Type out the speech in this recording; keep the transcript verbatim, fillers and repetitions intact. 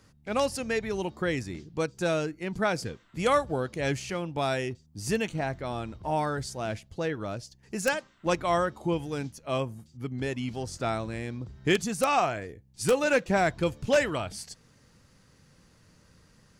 and also maybe a little crazy, but uh, impressive. The artwork, as shown by Zinnikhak on r slash playrust, is that like our equivalent of the medieval style name? It is I, Zinnikhak of Playrust.